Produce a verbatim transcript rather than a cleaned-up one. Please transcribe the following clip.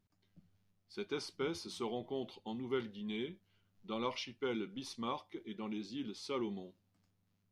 Cette espèce se rencontre en Nouvelle-Guinée, dans l'archipel Bismarck et dans les îles Salomon.